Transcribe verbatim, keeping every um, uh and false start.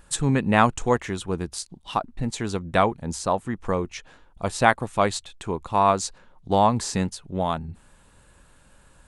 whom it now tortures with its hot pincers of doubt and self-reproach, are sacrificed to a cause long since won.